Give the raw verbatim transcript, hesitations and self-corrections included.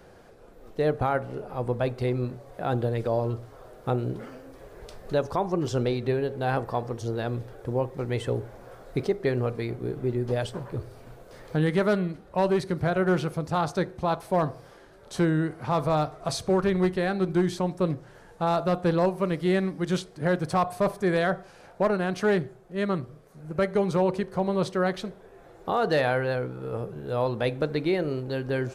They're part of a big team in Donegal, and they have confidence in me doing it, and I have confidence in them to work with me. So we keep doing what we, we, we do best. And you're giving all these competitors a fantastic platform to have a, a sporting weekend and do something uh, that they love. And again, we just heard the top fifty there. What an entry, Eamon. The big guns all keep coming this direction. Oh, they are. They're, uh, they're all big. But again, there, there's